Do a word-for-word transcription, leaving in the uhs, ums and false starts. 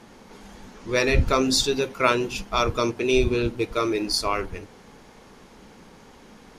When it comes to the crunch, our company will become insolvent.